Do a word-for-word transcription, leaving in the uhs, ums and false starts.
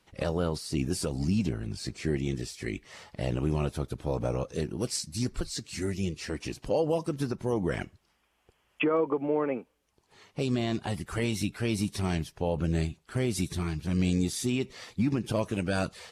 L L C. This is a leader in the security industry, and we want to talk to Paul about it. What's do you put security in churches? Paul, welcome to the program. Joe, good morning. Hey, man, I had crazy, crazy times, Paul Binet. Crazy times. I mean, you see it. You've been talking about